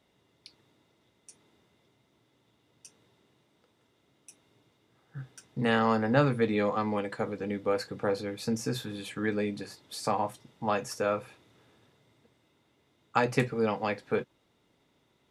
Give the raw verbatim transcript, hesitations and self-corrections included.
Now in another video I'm going to cover the new bus compressor. Since this was just really just soft, light stuff, I typically don't like to put